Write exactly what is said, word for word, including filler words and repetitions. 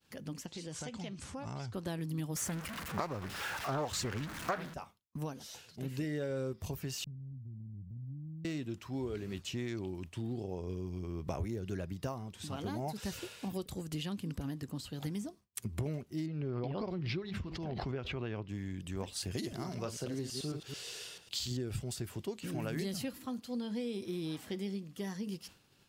Donc ça fait la cinquième fois, ah ouais. puisqu'on a le numéro cinq. Ah bah oui, un hors-série, Habitat. Voilà. Des euh, professions et de tous les métiers autour euh, bah oui, de l'habitat, hein, tout voilà, simplement. Voilà, tout à fait. On retrouve des gens qui nous permettent de construire des maisons. Bon, et, une, et encore une jolie photo en couverture d'ailleurs du, du hors-série. Hein. On va saluer ceux qui font ces photos, qui font la une. Bien sûr, Franck Tourneret et Frédéric Garrigue